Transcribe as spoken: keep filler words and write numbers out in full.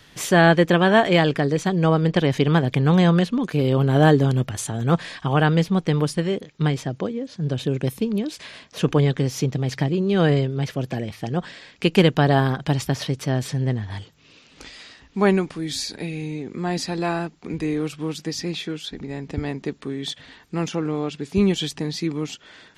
Esa de Trabada é a alcaldesa novamente reafirmada, que non é o mesmo que o Nadal do ano pasado, non? Agora mesmo ten vostede máis apoios dos seus veciños, supoño que sinte máis cariño e máis fortaleza, non? Que quere para, para estas fechas de Nadal? Bueno, pois, eh, máis alá de os vos desexos, evidentemente, pois, non só os veciños extensivos